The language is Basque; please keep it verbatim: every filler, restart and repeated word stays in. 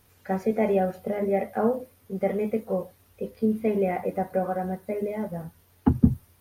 Kazetari australiar hau interneteko ekintzailea eta programatzailea da.